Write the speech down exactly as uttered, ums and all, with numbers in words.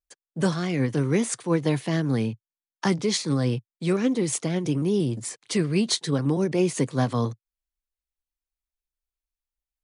the higher the risk for their family. Additionally, your understanding needs to reach to a more basic level.